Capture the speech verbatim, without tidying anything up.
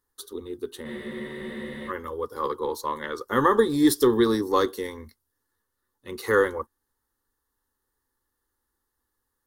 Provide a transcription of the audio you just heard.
we need to change. I don't know what the hell the goal song is. I remember you used to really liking and caring what